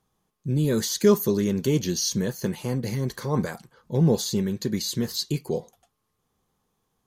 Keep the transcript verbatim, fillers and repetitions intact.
Neo skillfully engages Smith in hand-to-hand combat, almost seeming to be Smith's equal.